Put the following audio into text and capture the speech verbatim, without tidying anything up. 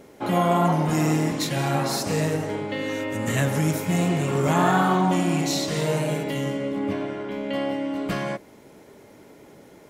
On which I step when everything around me is shaking.